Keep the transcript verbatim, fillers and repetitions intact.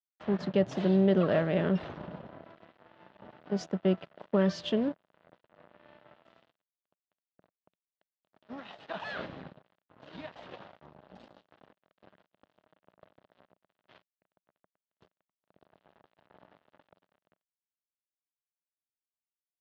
to get to the middle area? Is the big question.